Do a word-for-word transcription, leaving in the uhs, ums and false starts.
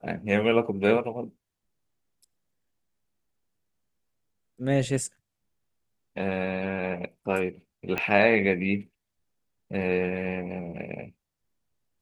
يعني يعمل لك كوبايه وانا أغلي. ماشي اسأل. آه طيب الحاجه دي آه